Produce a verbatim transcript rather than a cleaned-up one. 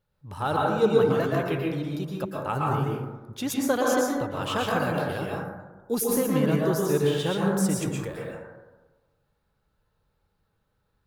भारतीय महिला cricket team की कप्तान ने जिस तरह से तमाशा खड़ा किया, उससे मेरा तो सिर शर्म से झुक गया।